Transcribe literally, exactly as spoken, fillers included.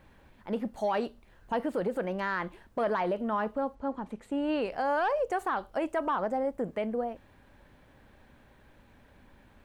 อันนี้คือ point point คือสวยที่สุดในงานเปิดไหล่เล็กน้อยเพื่อเพิ่มความเซ็กซี่เอ้ยเจ้าสาวเอ้ยเจ้าบ่าวก็จะได้ตื่นเต้นด้วย